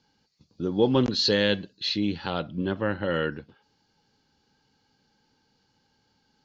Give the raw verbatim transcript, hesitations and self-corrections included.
The woman said she had never heard.